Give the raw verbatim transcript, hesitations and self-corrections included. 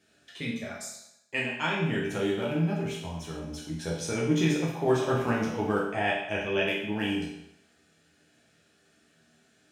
And I'm here to tell you about another sponsor on this week's episode, which is, of course, our friends over at Athletic Greens.